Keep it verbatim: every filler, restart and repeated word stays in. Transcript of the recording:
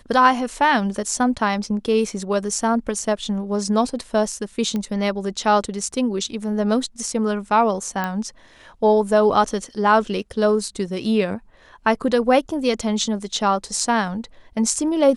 but I have found that sometimes in cases where the sound perception was not at first sufficient to enable the child to distinguish even the most dissimilar vowel sounds, although uttered loudly close to the ear, I could awaken the attention of the child to sound and stimulate